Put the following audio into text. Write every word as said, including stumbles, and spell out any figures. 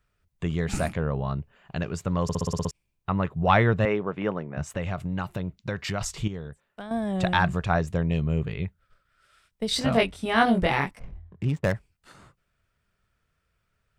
the year Sekiro won, and it was the most. I'm like, why are they revealing this? They have nothing. They're just here Fun. to advertise their new movie. They should have so, had Keanu back. He's there.